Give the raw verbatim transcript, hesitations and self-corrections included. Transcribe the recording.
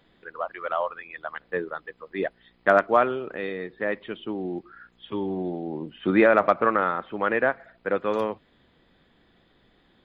en el barrio de la Orden y en la Merced durante estos días. Cada cual eh, se ha hecho su, su, su Día de la Patrona a su manera, pero todos